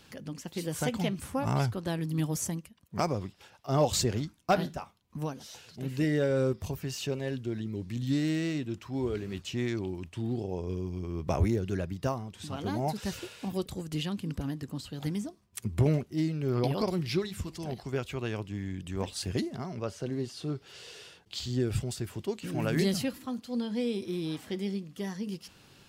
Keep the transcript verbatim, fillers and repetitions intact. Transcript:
Donc ça fait la cinquième fois, ah, puisqu'on a le numéro cinq. Ah bah oui, un hors-série, Habitat. Voilà. Des euh, professionnels de l'immobilier et de tous euh, les métiers autour euh, bah oui, de l'habitat, hein, tout voilà, simplement. Voilà, tout à fait. On retrouve des gens qui nous permettent de construire des maisons. Bon, et, une, et encore autres. Une jolie photo en couverture d'ailleurs du, du hors-série. Hein. On va saluer ceux qui font ces photos, qui font la une. Bien sûr, Franck Tourneret et Frédéric Garrigue